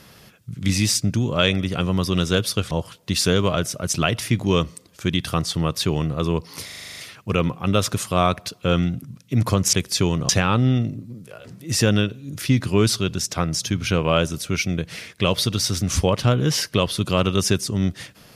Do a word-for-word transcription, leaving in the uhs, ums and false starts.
Wie siehst denn du eigentlich einfach mal so eine Selbstreflexion, auch dich selber als, als Leitfigur für die Transformation? Also, oder anders gefragt, ähm, im Konstellation. CERN ist ja eine viel größere Distanz typischerweise zwischen, glaubst du, dass das ein Vorteil ist? Glaubst du gerade, dass jetzt um